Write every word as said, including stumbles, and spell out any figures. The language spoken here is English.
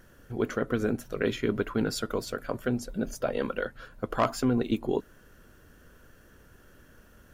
which represents the ratio between a circle's circumference and its diameter, approximately equal